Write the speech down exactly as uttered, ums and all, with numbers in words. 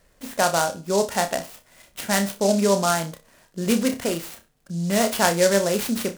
Discover your purpose, transform your mind, live with peace, nurture your relationship